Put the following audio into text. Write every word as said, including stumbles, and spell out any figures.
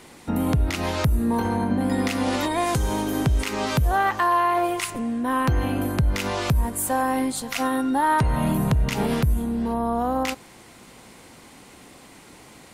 Moment, your eyes in mine, not such a fine line anymore.